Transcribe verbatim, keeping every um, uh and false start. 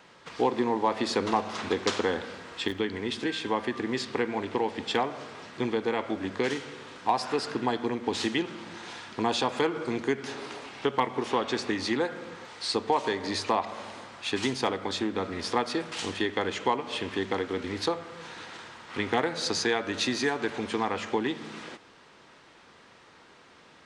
Ordinul va fi semnat de către cei doi miniștri și va fi trimis spre monitor oficial în vederea publicării astăzi, cât mai curând posibil, în așa fel încât pe parcursul acestei zile să poată exista ședințe ale Consiliului de Administrație în fiecare școală și în fiecare grădiniță, prin care să se ia decizia de funcționare a școlii